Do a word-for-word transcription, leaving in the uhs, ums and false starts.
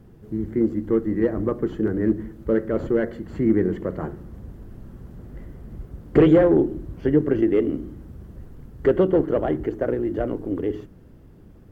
i fins i tot diré amb apassionament perquè el seu èxit sigui ben esclatant. Creieu, senyor president, que tot el treball que està realitzant el Congrés